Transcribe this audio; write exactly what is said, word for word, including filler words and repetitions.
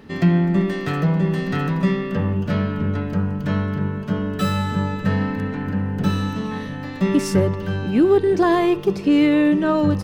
He said, "You wouldn't like it here, no, it's